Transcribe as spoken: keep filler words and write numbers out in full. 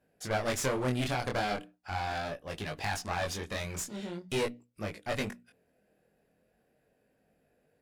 It's about, like, so when you talk about, uh, like, you know, past lives or things, mm-hmm. it, like, I think